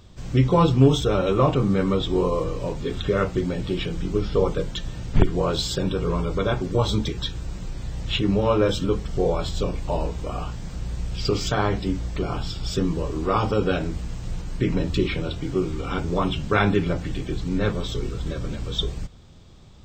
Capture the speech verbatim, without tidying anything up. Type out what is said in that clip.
Because most, uh, a lot of members were of the sclera pigmentation, people thought that it was centered around her, but that wasn't it. She more or less looked for a sort of uh, society class symbol rather than pigmentation, as people had once branded Lapita. It is never so. It was never, never so.